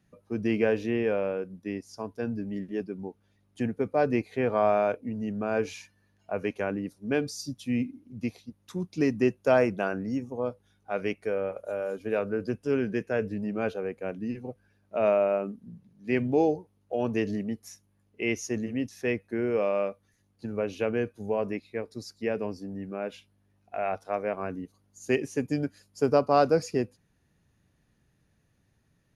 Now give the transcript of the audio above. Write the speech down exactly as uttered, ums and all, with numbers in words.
peut dégager euh, des centaines de milliers de mots. Tu ne peux pas décrire euh, une image avec un livre. Même si tu décris tous les détails d'un livre avec, euh, euh, je veux dire, le, le détail d'une image avec un livre, euh, les mots ont des limites. Et ces limites font que euh, tu ne vas jamais pouvoir décrire tout ce qu'il y a dans une image à, à travers un livre. C'est, c'est, une, c'est un paradoxe qui est